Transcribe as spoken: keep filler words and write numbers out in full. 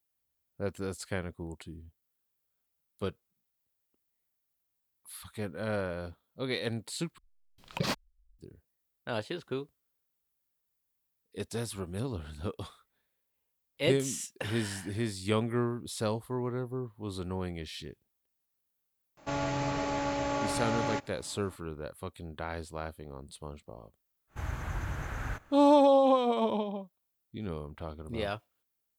That that's kind of cool too. But fucking uh okay, and Super. Oh, she was cool. It's Ezra Miller though. It's Him, his his younger self or whatever was annoying as shit. He sounded like that surfer that fucking dies laughing on SpongeBob. Oh, you know what I'm talking about. Yeah.